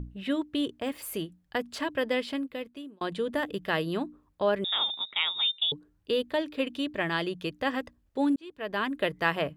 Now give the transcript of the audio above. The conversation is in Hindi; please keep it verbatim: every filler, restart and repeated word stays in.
यू पी एफ़ सी अच्छा प्रदर्शन करती मौजूदा इकाइयों और एकल खिड़की प्रणाली के तहत पूँजी प्रदान करता है।